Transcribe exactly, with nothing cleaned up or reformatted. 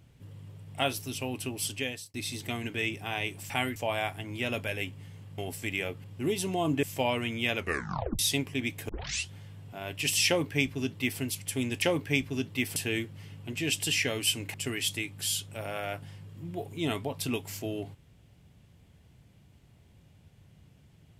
As the title suggests, this is going to be a Parrot Fire and Yellow Belly morph video. The reason why I'm doing Fire and Yellow Belly is simply because uh, just to show people the difference between the show people the difference two, and just to show some characteristics, uh, what you know what to look for.